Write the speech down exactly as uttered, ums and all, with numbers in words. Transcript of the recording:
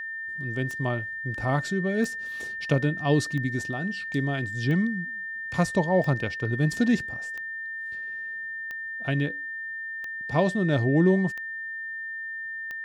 Und wenn es mal tagsüber ist, statt ein ausgiebiges Lunch, geh mal ins Gym, passt doch auch an der Stelle, wenn es für dich passt. Eine Pausen und Erholung